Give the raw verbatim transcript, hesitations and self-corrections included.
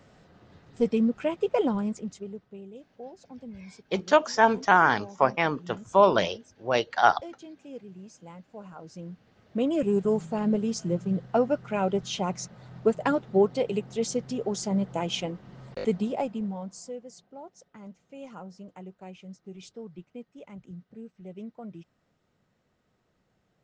The Democratic Alliance in Tswelopele calls on the municipality. It took some time for him to fully wake up. Urgently release land for housing. Many rural families live in overcrowded shacks without water, electricity, or sanitation. The D A demands service plots and fair housing allocations to restore dignity and improve living conditions.